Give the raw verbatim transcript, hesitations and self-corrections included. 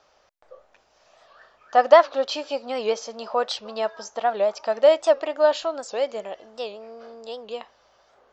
Тогда включи фигню, если не хочешь меня поздравлять, когда я тебя приглашу на свой день деньги.